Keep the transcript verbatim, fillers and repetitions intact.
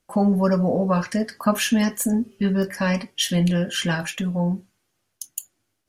Wirkung wurde beobachtet: Kopfschmerzen, Übelkeit, Schwindel, Schlafstörungen.